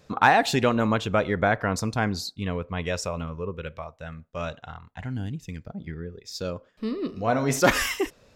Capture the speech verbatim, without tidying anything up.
I actually don't know much about your background. Sometimes, you know, with my guests, I'll know a little bit about them, but um, I don't know anything about you really. So hmm. why don't we start?